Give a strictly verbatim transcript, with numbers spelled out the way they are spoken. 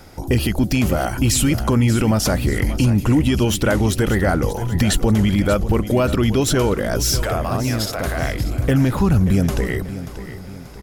Ejecutiva y suite con hidromasaje. Incluye dos tragos de regalo. Disponibilidad por cuatro y doce horas. Cabañas Tajay. El mejor ambiente